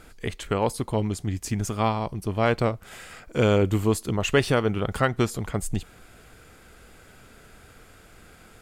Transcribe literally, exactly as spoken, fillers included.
echt schwer rauszukommen ist, Medizin ist rar und so weiter. Äh, du wirst immer schwächer, wenn du dann krank bist und kannst nicht